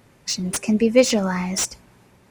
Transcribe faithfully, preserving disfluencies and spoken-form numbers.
Actions can be visualized.